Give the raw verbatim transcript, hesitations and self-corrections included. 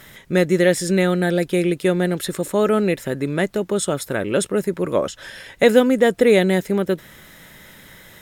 Με αντιδράσεις νέων αλλά και ηλικιωμένων ψηφοφόρων ήρθε αντιμέτωπος ο Αυστραλός Πρωθυπουργός. εβδομήντα τρία νέα θύματα